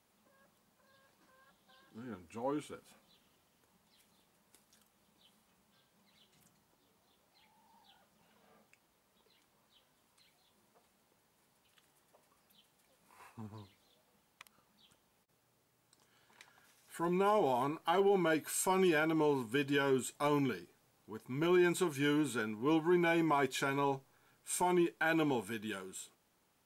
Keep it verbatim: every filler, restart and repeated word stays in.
He enjoys it. From now on, I will make funny animal videos only, with millions of views, and will rename my channel Funny Animal Videos.